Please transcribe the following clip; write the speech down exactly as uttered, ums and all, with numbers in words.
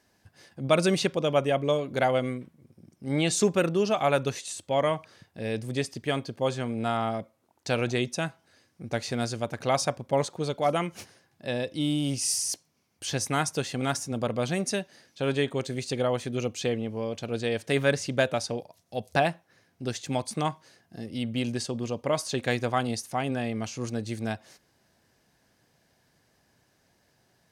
Bardzo mi się podoba Diablo, grałem nie super dużo, ale dość sporo. dwudziesty piąty poziom na Czarodziejce, tak się nazywa ta klasa, po polsku zakładam. I szesnasty osiemnasty na Barbarzyńcy. Czarodziejku oczywiście grało się dużo przyjemniej, bo czarodzieje w tej wersji beta są O P dość mocno i buildy są dużo prostsze i kajtowanie jest fajne i masz różne dziwne